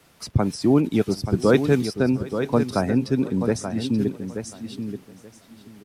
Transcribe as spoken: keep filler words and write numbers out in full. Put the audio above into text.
Expansion ihres bedeutendsten Kontrahenten im westlichen Mittelmeer.